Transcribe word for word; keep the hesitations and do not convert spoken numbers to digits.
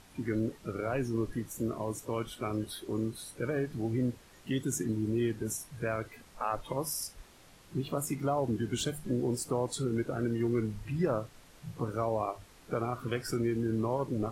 Reisenotizen aus Deutschland und der Welt. Wohin geht es in die Nähe des Berg Athos? Nicht, was Sie glauben. Wir beschäftigen uns dort mit einem jungen Bierbrauer. Danach wechseln wir in den Norden nach